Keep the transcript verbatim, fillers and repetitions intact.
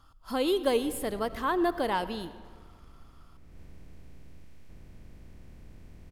हईगई सर्वथा न करावी.